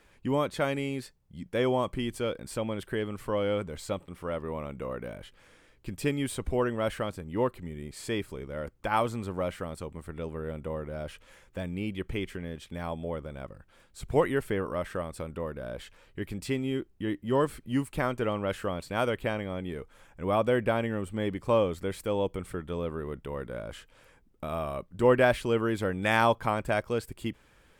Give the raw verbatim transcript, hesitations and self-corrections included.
You want Chinese, you, they want pizza, and someone is craving froyo, there's something for everyone on DoorDash. Continue supporting restaurants in your community safely. There are thousands of restaurants open for delivery on DoorDash that need your patronage now more than ever. Support your favorite restaurants on DoorDash. Your continue, your, your, you've counted on restaurants. Now they're counting on you. And while their dining rooms may be closed, they're still open for delivery with DoorDash. Uh, DoorDash deliveries are now contactless to keep